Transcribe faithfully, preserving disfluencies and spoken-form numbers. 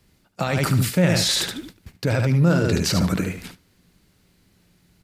I confessed to having murdered somebody.